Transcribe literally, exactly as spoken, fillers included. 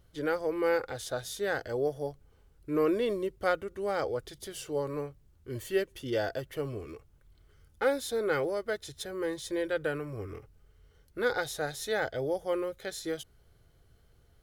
gyina hɔ ma asase a ɛwɔ hɔ no ne nipa dodo a wɔtete soɔ no mfie pia atwa mu no. Ansa na wɔbɛkyekyɛ manhyene dada no mu no, na asase a ɛwɔ hɔ no kɛseɛ